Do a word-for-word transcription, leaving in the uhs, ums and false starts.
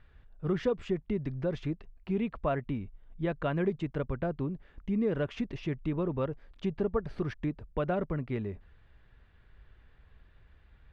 ऋषभ शेट्टी दिग्दर्शित किरीक पार्टी या कानडी चित्रपटातून तिने रक्षित शेट्टीबरोबर चित्रपटसृष्टीत पदार्पण केले.